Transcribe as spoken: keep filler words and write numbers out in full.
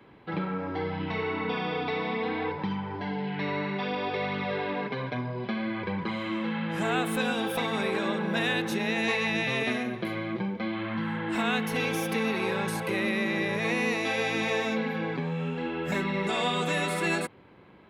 I fell for your magic. I tasted your skin. And all this is